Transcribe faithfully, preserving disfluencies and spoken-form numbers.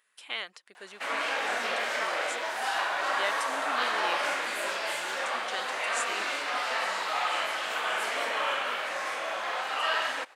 Can't, because you can't ridiculous. They are too humiliating and you're too gentle to sleep.